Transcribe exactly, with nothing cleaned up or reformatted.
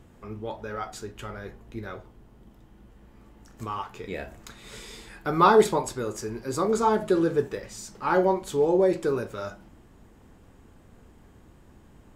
and what they're actually trying to, you know, market. Yeah. And my responsibility, as long as I've delivered this, I want to always deliver